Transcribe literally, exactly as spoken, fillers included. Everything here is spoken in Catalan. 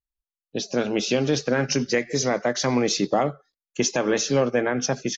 Les transmissions estaran subjectes a la taxa municipal que estableixi l'ordenança fiscal.